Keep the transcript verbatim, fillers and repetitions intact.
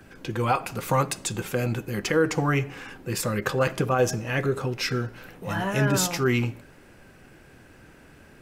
to go out to the front to defend their territory. They started collectivizing agriculture wow. and industry.